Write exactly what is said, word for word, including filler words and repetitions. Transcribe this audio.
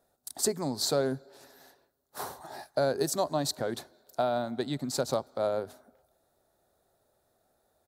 Signals, so uh, it's not nice code, um, but you can set up uh,